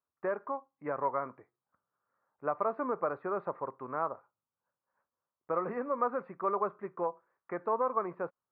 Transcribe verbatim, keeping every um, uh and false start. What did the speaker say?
terco y arrogante. La frase me pareció desafortunada. Pero leyendo más, el psicólogo explicó que toda organización